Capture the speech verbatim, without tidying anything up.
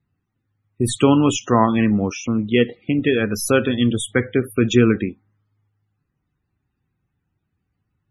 His tone was strong and emotional, yet hinted at a certain introspective fragility.